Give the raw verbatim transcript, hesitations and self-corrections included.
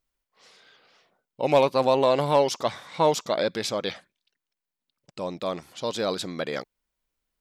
omalla tavallaan hauska, hauska episodi ton, ton sosiaalisen median